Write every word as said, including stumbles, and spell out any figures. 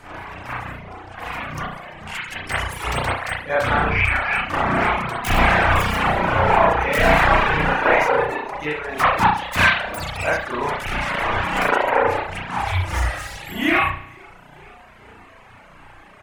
Yes, okay, that's cool. Yeah.